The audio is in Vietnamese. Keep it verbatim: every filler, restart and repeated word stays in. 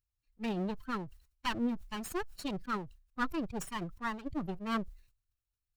để nhập khẩu, tạm nhập tái xuất, chuyển khẩu quá cảnh thủy sản qua lãnh thổ Việt Nam.